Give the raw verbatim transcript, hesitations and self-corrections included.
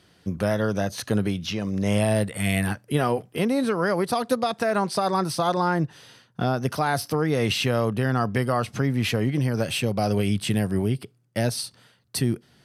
better. That's going to be Jim Ned. And, you know, Indians are real. We talked about that on Sideline to Sideline, uh, the Class three A show during our Big R's preview show. You can hear that show, by the way, each and every week. S two